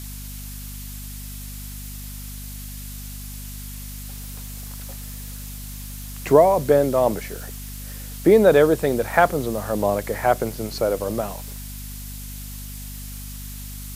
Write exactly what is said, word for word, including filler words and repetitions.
Draw a bend embouchure. Being that everything that happens in the harmonica happens inside of our mouth,